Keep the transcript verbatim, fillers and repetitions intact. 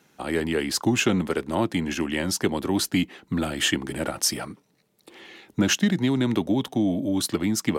dajanja izkušenj, vrednot in življenjske modrosti mlajšim generacijam. Na štiridnevnem dogodku v Slovenski